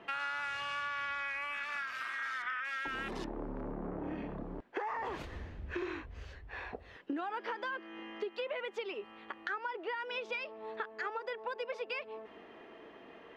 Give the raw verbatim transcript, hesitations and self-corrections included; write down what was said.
নরখাদক, তুই কি ভেবেছিলি আমার গ্রামে এসে আমাদের প্রতিবেশীকে